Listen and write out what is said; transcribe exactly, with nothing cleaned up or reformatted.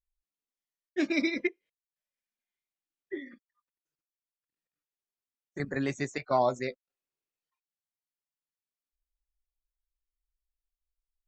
Sempre le stesse cose.